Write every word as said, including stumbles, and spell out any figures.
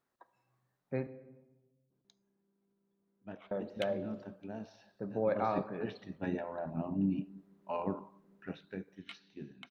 It, But it is not a class the boy that was requested by our alumni or prospective students.